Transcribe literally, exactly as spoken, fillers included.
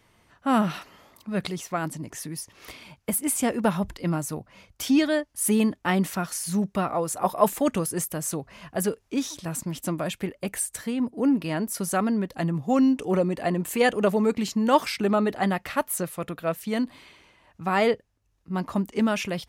Ah, wirklich wahnsinnig süß. Es ist ja überhaupt immer so. Tiere sehen einfach super aus. Auch auf Fotos ist das so. Also ich lasse mich zum Beispiel extrem ungern zusammen mit einem Hund oder mit einem Pferd oder womöglich noch schlimmer mit einer Katze fotografieren, weil man kommt immer schlecht